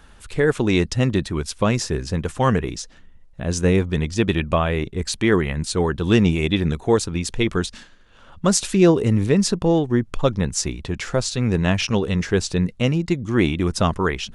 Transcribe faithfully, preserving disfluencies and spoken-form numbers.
carefully attended to its vices and deformities, as they have been exhibited by experience or delineated in the course of these papers, must feel invincible repugnancy to trusting the national interest in any degree to its operation.